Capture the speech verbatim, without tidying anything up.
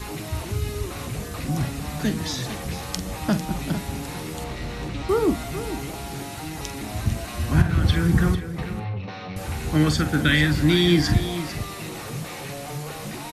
Oh my goodness. Woo! Wow, it's really coming. Almost up to Diane's knees.